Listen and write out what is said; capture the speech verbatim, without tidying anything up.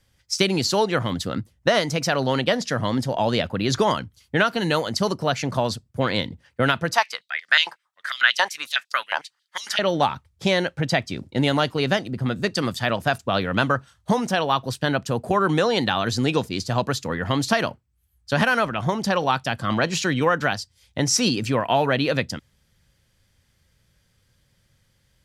stating you sold your home to him, then takes out a loan against your home until all the equity is gone. You're not going to know until the collection calls pour in. You're not protected by your bank or common identity theft programs. Home Title Lock can protect you. In the unlikely event you become a victim of title theft while you're a member, Home Title Lock will spend up to a quarter million dollars in legal fees to help restore your home's title. So head on over to home title lock dot com, register your address, and see if you are already a victim.